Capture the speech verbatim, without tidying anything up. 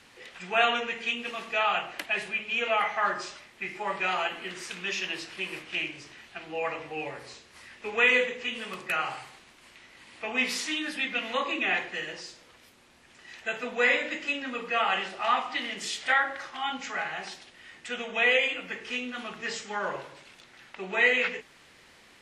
Dwell in the kingdom of God as we kneel our hearts before God in submission as King of Kings and Lord of Lords. The way of the kingdom of God. But we've seen as we've been looking at this, that the way of the kingdom of God is often in stark contrast to the way of the kingdom of this world. The way of the